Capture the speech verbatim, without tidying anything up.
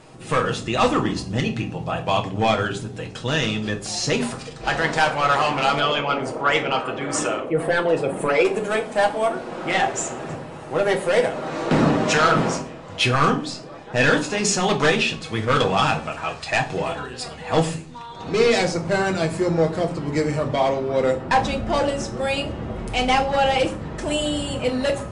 First, the other reason many people buy bottled water is that they claim it's safer. I drink tap water home, and I'm the only one who's brave enough to do so. Your family's afraid to drink tap water? Yes. What are they afraid of? Germs. Germs? At Earth Day celebrations, we heard a lot about how tap water is unhealthy. Me, as a parent, I feel more comfortable giving her bottled water. I drink Poland Spring, and that water is clean. It looks